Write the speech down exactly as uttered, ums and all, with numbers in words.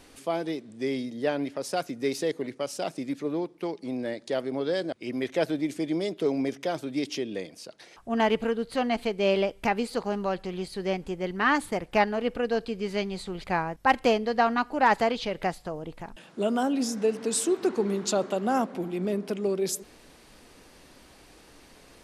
Fare degli anni passati, dei secoli passati, riprodotto in chiave moderna. Il mercato di riferimento è un mercato di eccellenza. Una riproduzione fedele che ha visto coinvolto gli studenti del master che hanno riprodotto i disegni sul C A D, partendo da un'accurata ricerca storica. L'analisi del tessuto è cominciata a Napoli, mentre lo rest-